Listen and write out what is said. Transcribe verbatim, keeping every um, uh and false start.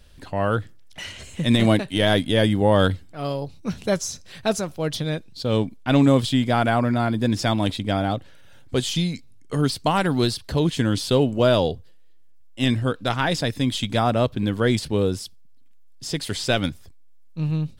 car? And they went, yeah, yeah, you are. Oh, that's that's unfortunate. So I don't know if she got out or not. It didn't sound like she got out. But she, her spotter was coaching her so well. And her the highest I think she got up in the race was sixth or seventh. Mm-hmm.